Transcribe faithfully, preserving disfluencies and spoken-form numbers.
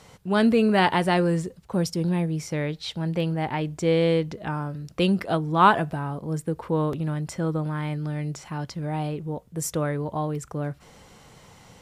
One thing that, as I was, of course, doing my research, one thing that I did um, think a lot about was the quote, you know, until the lion learns how to write, well, the story will always glorify.